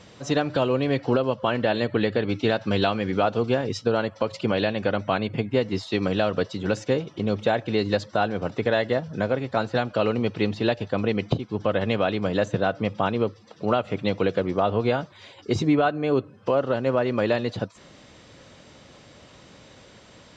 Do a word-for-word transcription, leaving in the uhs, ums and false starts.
Kanshiram colony में कूड़ा व पानी डालने को लेकर बीती रात महिलाओं में विवाद हो गया। इस दौरान एक पक्ष की महिला ने गर्म पानी फेंक दिया, जिससे महिला और बच्ची झुलस गए। इन्हें उपचार के लिए जिला अस्पताल में भर्ती कराया गया। नगर के कांसीराम कॉलोनी में प्रेमशिला के कमरे में ठीक ऊपर रहने वाली महिला से रात में पानी व कूड़ा फेंकने को लेकर विवाद हो गया। इसी विवाद में ऊपर रहने वाली महिला ने छत